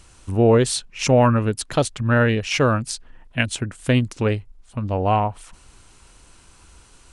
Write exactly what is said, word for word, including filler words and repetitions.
The voice, shorn of its customary assurance, answered faintly from the loft.